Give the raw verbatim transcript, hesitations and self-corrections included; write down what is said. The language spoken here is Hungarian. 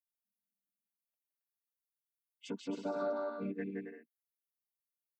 Sokszor vágyom,